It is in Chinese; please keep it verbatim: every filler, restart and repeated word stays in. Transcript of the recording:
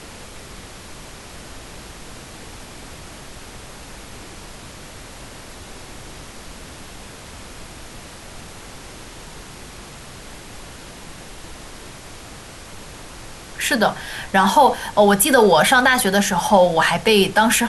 是的，然后呃，我记得我上大学的时候，我还被当时